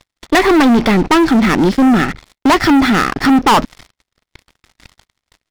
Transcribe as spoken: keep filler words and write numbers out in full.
แล้วทำไมมีการตั้งคำถามนี้ขึ้นมาและคำถามคำตอบ